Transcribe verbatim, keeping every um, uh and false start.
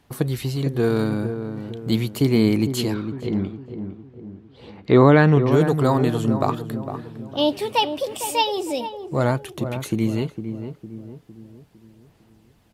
Parfois difficile de d'éviter les les tirs ennemis. Et voilà notre jeu, donc là on est dans une barque. Et tout est pixelisé. Voilà, tout est pixelisé.